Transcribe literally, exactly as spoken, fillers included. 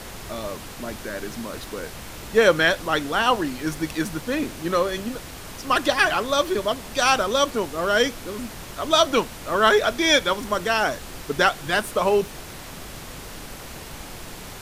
uh, like that as much. But yeah, man, like Lowry is the is the thing, you know, and you know, it's my guy. I love him. I'm God. I loved him. All right, was, I loved him. All right, I did. That was my guy. But that that's the whole.